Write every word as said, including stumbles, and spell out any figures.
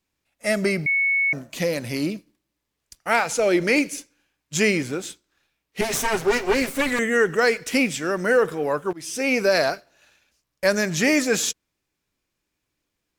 and be born, can he? All right, so he meets Jesus. He says, we, we figure you're a great teacher, a miracle worker. We see that. And then Jesus